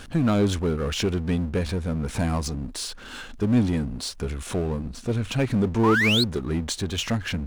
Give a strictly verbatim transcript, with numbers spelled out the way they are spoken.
Who knows whether I should have been better than the thousands, the millions that have fallen, that have taken the broad road that leads to destruction.